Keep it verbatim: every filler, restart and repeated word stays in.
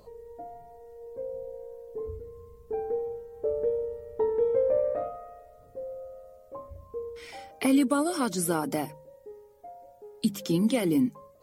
Əlibalı Hacızadə, İtkin gəlin,